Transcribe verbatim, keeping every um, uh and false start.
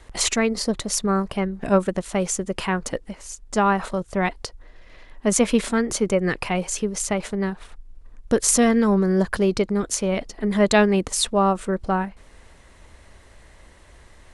A strange sort of smile came over the face of the Count at this direful threat, as if he fancied in that case he was safe enough. But Sir Norman luckily did not see it, and heard only the suave reply.